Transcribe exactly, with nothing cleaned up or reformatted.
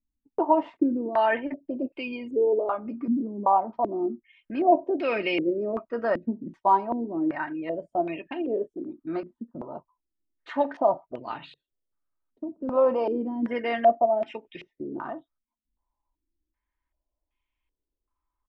Bir hoşgörü var. Hep birlikte geziyorlar, bir gülüyorlar falan. New York'ta da öyleydi. New York'ta da çok İspanyol var yani. Yarısı Amerikan, yarısı Meksikalı. Çok tatlılar. Çok da böyle eğlencelerine falan çok düşkünler.